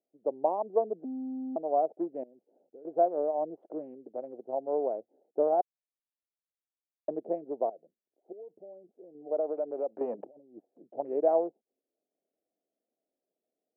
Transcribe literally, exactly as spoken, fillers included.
the moms run the on the last two games. They're just having her on the screen, depending if it's home or away. They're having, and the Canes revive them. Four points in whatever it ended up being, twenty, twenty-eight hours.